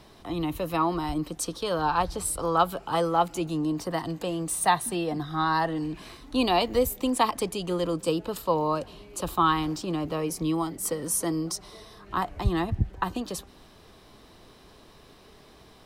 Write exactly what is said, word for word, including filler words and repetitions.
you know, for Velma in particular, I just love, I love digging into that and being sassy and hard, and, you know, there's things I had to dig a little deeper for to find, you know, those nuances. And I, you know, I think just